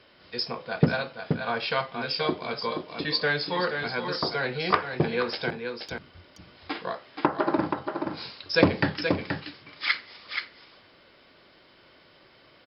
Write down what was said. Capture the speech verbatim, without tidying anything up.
It's not that bad. That bad. I sharpen this up. I've got I've two got stones two for stones it. I have this stone here and the other stone. The other stone. Right. Right. Second. Second.